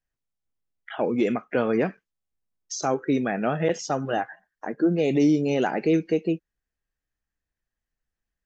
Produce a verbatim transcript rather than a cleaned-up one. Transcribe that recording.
Hậu duệ mặt trời á, sau khi mà nói hết xong là Hải cứ nghe đi nghe lại cái cái cái